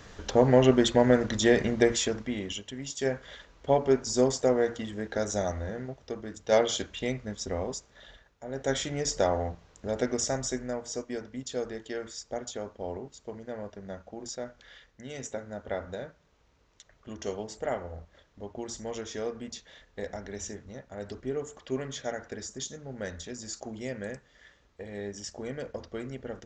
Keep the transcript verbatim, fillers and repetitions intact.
To może być moment, gdzie indeks się odbije. Rzeczywiście popyt został jakiś wykazany, mógł to być dalszy piękny wzrost, ale tak się nie stało. Dlatego sam sygnał w sobie odbicia od jakiegoś wsparcia oporu, wspominam o tym na kursach, nie jest tak naprawdę kluczową sprawą, bo kurs może się odbić agresywnie, ale dopiero w którymś charakterystycznym momencie zyskujemy, zyskujemy odpowiednie prawdopodobieństwo